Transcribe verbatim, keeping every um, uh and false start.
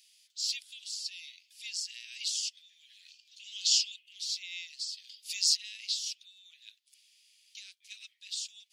Se você fizer a escolha com a sua consciência, fizer a escolha que aquela pessoa